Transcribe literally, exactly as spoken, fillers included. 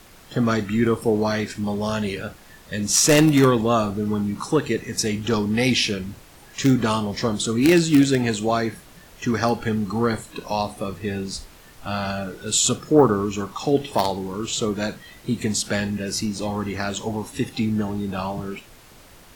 to my beautiful wife, Melania, and send your love. And when you click it, it's a donation to Donald Trump. So he is using his wife to help him grift off of his uh, supporters or cult followers so that he can spend, as he's already has, over fifty million dollars